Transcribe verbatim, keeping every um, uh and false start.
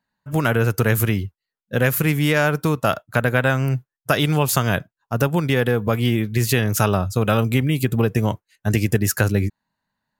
pun ada satu referee. Referee V R tu tak kadang-kadang tak involve sangat, ataupun dia ada bagi decision yang salah. So dalam game ni kita boleh tengok, nanti kita discuss lagi.